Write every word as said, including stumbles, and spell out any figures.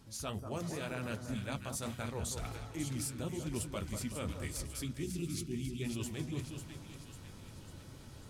San Juan de Arana, Tilapa, Santa Rosa. El listado de los participantes se encuentra disponible en los medios.